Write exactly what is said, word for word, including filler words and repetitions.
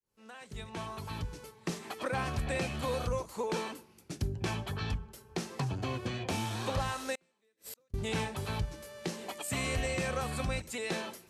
Знаємо практику руху, плани відсутні, цілі розмиті.